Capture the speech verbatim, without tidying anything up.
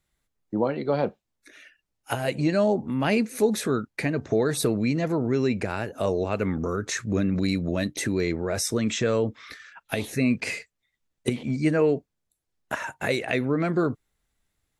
Why don't you go ahead? Uh, you know, my folks were kind of poor, so we never really got a lot of merch when we went to a wrestling show. I think, you know, I, I remember